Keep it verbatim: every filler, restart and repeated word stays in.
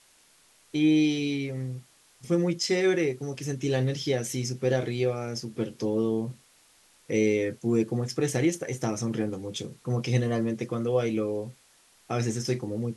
Y mm, fue muy chévere, como que sentí la energía así súper arriba, súper todo. Eh, pude como expresar y esta- estaba sonriendo mucho. Como que generalmente cuando bailo, a veces estoy como muy